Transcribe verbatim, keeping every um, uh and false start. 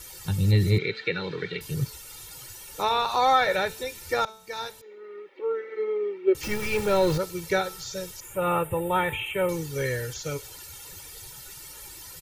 I mean, it, it's getting a little ridiculous. Uh, all right, I think I've gotten through the few emails that we've gotten since uh, the last show there. So